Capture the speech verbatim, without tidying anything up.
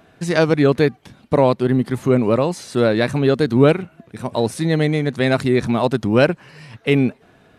As jy oor die hele tyd praat oor die mikrofoon oral, so jy gaan my hele tyd hoor, jy gaan, al sien jy my nie noodwendig, jy gaan my altyd hoor, en